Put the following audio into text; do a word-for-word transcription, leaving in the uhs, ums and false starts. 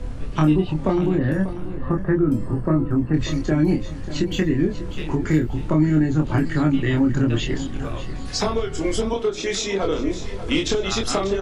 한국국방부의 허태근 국방정책실장이 십칠일 국회 국방위원회에서 발표한 내용을 들어보시겠습니다. 삼월 중순부터 실시하는 이천이십삼 년